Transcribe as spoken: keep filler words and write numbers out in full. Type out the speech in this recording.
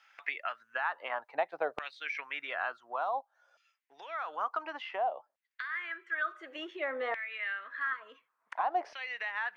copy of that and connect with her across social media as well. Laura, welcome to the show. I am thrilled to be here, Mario. Hi. I'm excited to have